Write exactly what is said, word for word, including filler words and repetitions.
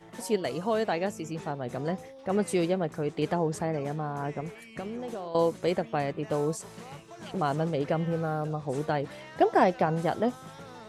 好似離開大家視線範圍咁咧，咁啊主要因為佢跌得好犀利啊嘛，咁咁呢個比特幣啊跌到萬蚊美金添啦，咁啊好低。咁但係近日咧，